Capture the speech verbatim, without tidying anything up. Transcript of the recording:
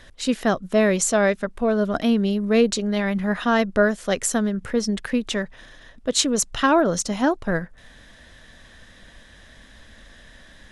She felt very sorry for poor little Amy, raging there in her high berth like some imprisoned creature, but she was powerless to help her.